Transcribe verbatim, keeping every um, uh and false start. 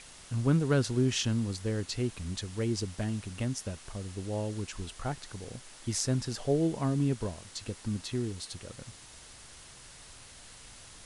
And when the resolution was there taken to raise a bank against that part of the wall which was practicable, he sent his whole army abroad to get the materials together.